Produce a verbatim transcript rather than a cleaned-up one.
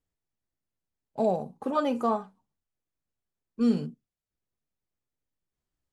어, 그러니까, 음,